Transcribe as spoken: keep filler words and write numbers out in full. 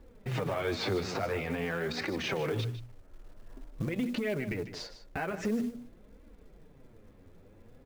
For those who are studying in an area of skill shortage. Medicare rebates. அரசின்